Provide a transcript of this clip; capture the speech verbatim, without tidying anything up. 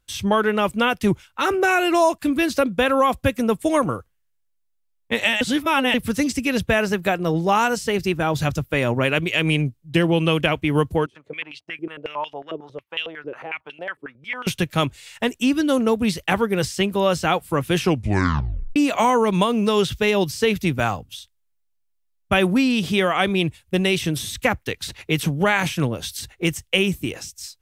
smart enough not to. I'm not at all convinced I'm better off picking the former. And for things to get as bad as they've gotten, a lot of safety valves have to fail, right? I mean, I mean, there will no doubt be reports and committees digging into all the levels of failure that happened there for years to come. And even though nobody's ever going to single us out for official blame, we are among those failed safety valves. By we here, I mean the nation's skeptics, its rationalists, its atheists.